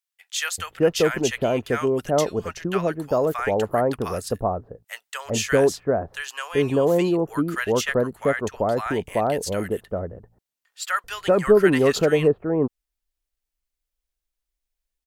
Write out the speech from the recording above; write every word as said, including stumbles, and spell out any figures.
Just open, Just a, open chime a Chime checking account with a two hundred dollars qualifying direct deposit. And don't, and stress, don't stress, there's no there's annual, no annual fee or credit, or credit check required to apply and get, and get started. Start building, Start your, building credit your credit history and